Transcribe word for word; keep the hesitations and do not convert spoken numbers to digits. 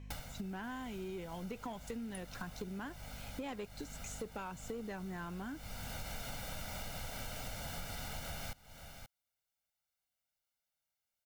confinement et on déconfine euh, tranquillement. Et avec tout ce qui s'est passé dernièrement,